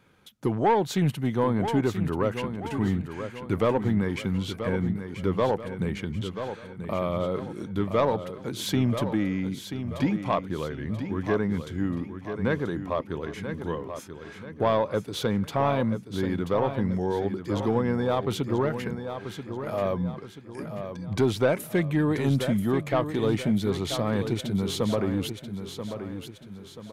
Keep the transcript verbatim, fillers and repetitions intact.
The world seems to be going in two different directions between developing nations and developed nations. Uh, developed seem to be depopulating. We're getting into negative population growth, while at the same time the developing world is going in the opposite direction. Um, does that figure into your calculations as a scientist and as somebody who's